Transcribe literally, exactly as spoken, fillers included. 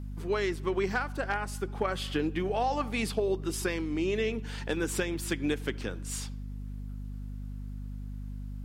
ways, but we have to ask the question, do all of these hold the same meaning and the same significance?